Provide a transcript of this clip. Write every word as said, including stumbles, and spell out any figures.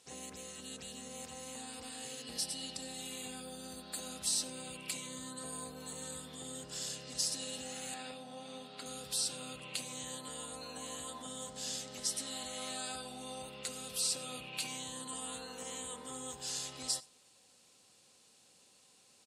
Yesterday I woke up sucking a lemon. Yesterday I woke up sucking a lemon. Yesterday I woke up sucking a lemon.